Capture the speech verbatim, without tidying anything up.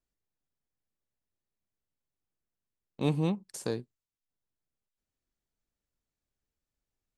Uhum, sei.